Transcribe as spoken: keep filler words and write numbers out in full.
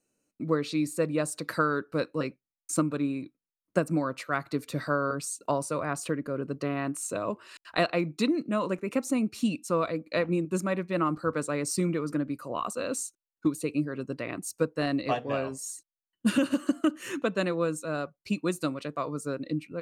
where she said yes to Kurt, but, like, somebody that's more attractive to her s also asked her to go to the dance, so I I didn't know like, they kept saying Pete, so I I mean, this might have been on purpose, I assumed it was gonna be Colossus who was taking her to the dance, but then it But no. was but then it was, uh, Pete Wisdom, which I thought was an int